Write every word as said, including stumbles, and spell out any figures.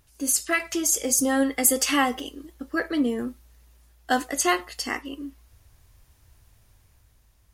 This practice is known as a tagging, a portmanteau of attack tagging.